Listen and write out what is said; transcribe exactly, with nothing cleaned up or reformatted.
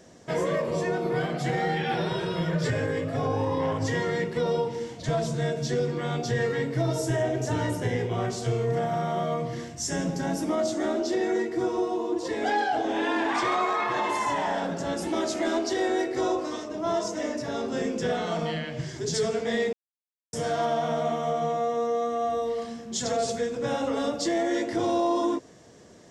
Jericho, Jericho, Jericho, just let the children around Jericho. Seven times they marched around. Seven times they marched around Jericho, Jericho, Jericho. Seven times they marched around Jericho. The walls they tumbling down. The children made sound. Just for the battle of Jericho.